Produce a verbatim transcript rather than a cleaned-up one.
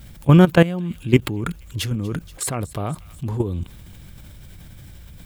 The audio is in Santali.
ᱚᱱᱟ ᱛᱟᱭᱚᱢ ᱞᱤᱯᱩᱨ, ᱡᱷᱩᱱᱩᱨ, ᱥᱟᱲᱯᱟ, ᱵᱷᱩᱣᱟᱹᱝ